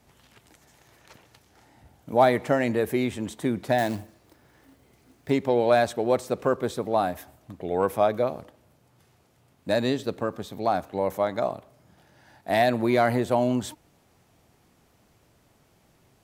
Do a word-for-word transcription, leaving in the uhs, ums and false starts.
While you're turning to Ephesians two ten, people will ask, well, what's the purpose of life? Glorify God. That is the purpose of life, glorify God. And we are His own.